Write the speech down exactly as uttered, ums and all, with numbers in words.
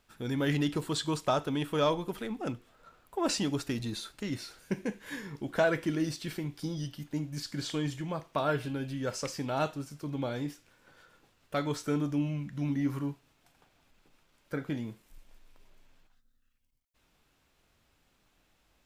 Eu não imaginei que eu fosse gostar também, foi algo que eu falei, mano, como assim eu gostei disso? Que isso? O cara que lê Stephen King, que tem descrições de uma página de assassinatos e tudo mais, tá gostando de um, de um livro tranquilinho.